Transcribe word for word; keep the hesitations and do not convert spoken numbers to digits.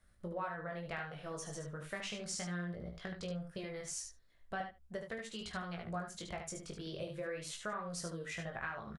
The water running down the hills has a refreshing sound and a tempting clearness, but the thirsty tongue at once detects it to be a very strong solution of alum.